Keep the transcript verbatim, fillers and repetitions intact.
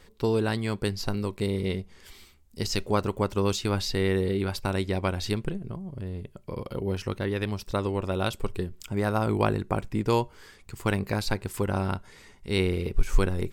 todo el año pensando que ese cuatro cuatro dos iba a ser, iba a estar ahí ya para siempre, ¿no? Eh, o, o es lo que había demostrado Bordalás, porque había dado igual el partido, que fuera en casa, que fuera, eh, pues fuera de